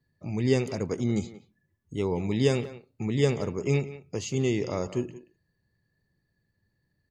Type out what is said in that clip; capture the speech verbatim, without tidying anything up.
miliyan arba'in ne. Yawa miliyan miliyan arba'in shine a